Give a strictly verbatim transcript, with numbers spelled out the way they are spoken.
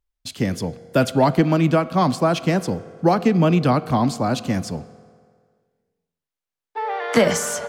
Cancel. That's rocketmoney.com slash cancel. rocketmoney.com slash cancel. This